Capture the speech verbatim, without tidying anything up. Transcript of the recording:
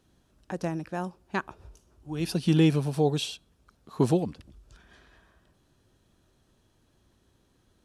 Uiteindelijk wel, ja. Hoe heeft dat je leven vervolgens gevormd?